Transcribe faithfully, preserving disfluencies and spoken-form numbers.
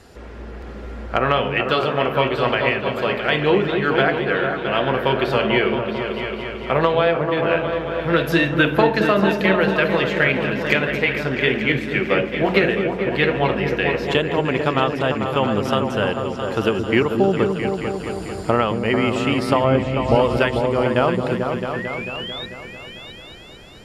I don't know, it doesn't want to focus on my hand. It's like, I know that you're back there, and I want to focus on you. I don't know why I would do that. I don't know, it's, the focus on this camera is definitely strange, and it's going to take some getting used to, but we'll get it. We'll get it one of these days. Jen told me to come outside and film the sunset, because it was beautiful, but I don't know, maybe she saw it while it was actually going down.